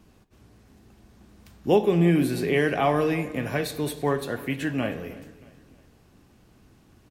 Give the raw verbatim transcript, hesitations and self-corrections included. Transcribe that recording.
Local news is aired hourly and high school sports are featured nightly.